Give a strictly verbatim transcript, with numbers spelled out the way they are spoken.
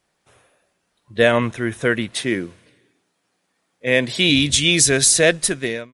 down through thirty-two. And he, Jesus, said to them,